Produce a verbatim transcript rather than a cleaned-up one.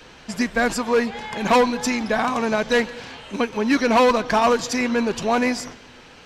Defensively and holding the team down, and I think when, when you can hold a college team in the twenties,